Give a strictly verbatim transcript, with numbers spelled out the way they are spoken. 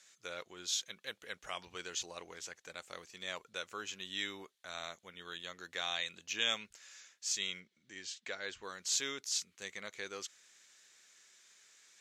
that was, and, and, and probably there's a lot of ways I could identify with you now, that version of you uh, when you were a younger guy in the gym, seeing these guys wearing suits and thinking, okay, those